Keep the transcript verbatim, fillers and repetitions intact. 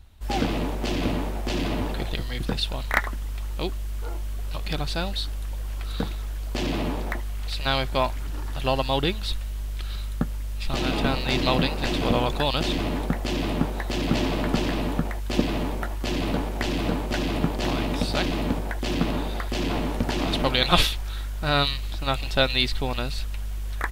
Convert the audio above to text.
Quickly remove this one. Oh, not kill ourselves. So now we've got a lot of mouldings. So I'm going to turn these mouldings into a lot of corners. Like so. That's probably enough. Um, so now I can turn these corners